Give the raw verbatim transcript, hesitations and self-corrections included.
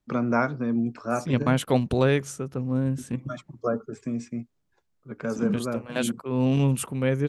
para andar, é muito Sim, é rápida, mais complexa também, sim. mais complexa, sim, sim. Por acaso Sim, é mas verdade. também acho que um dos comédias